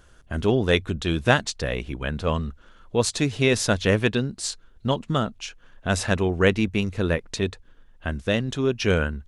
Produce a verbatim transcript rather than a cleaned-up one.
And all they could do that day, he went on, was to hear such evidence, not much, as had already been collected, and then to adjourn,